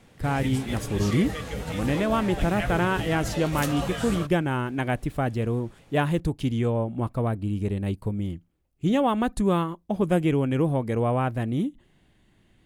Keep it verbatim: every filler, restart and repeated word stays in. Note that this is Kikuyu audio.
kari na bururi munene wa mitaratara ya ciama nyingi kuringana na gatiba njeru ya hitukirio mwaka wa ngiri igĩrĩ na ikũmi. Hinya wa matua uhuthagirwo ni ruhonge rwa wathani